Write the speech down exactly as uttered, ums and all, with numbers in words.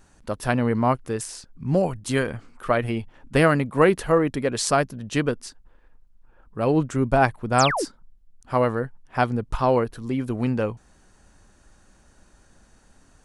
D'Artagnan remarked this. "Mordieu!" cried he. "They are in a great hurry to get a sight of the gibbet." Raoul drew back without, however, having the power to leave the window.